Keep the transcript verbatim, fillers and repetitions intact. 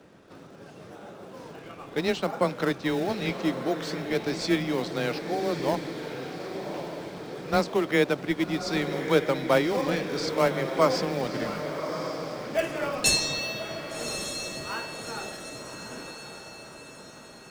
Конечно, панкратион и кикбоксинг – это серьезная школа, но насколько это пригодится им в этом бою, мы с вами посмотрим.